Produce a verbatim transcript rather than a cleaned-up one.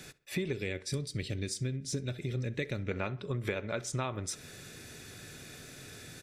Viele Reaktionsmechanismen sind nach ihren Entdeckern benannt und werden als Namens